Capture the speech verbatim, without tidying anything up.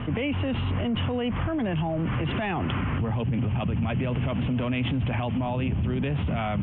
basis until a permanent home is found. We're hoping the public might be able to come up with some donations to help Molly through this. Um,